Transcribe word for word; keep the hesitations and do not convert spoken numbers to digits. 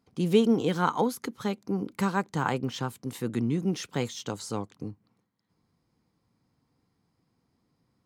die wegen ihrer ausgeprägten Charaktereigenschaften für genügend Sprechstoff sorgten.